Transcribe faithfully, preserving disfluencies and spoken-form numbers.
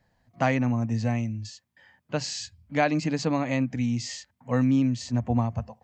tayo ng mga designs. Tas galing sila sa mga entries or memes na pumapatok.